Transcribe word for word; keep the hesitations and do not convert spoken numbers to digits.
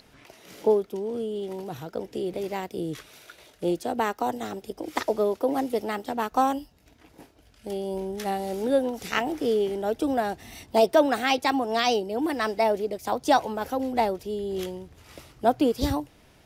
Cô chú mở công ty đây ra thì, thì cho bà con làm thì cũng tạo công ăn việc làm cho bà con. Thì là lương tháng thì nói chung là ngày công là hai trăm một ngày, nếu mà làm đều thì được sáu triệu, mà không đều thì nó tùy theo.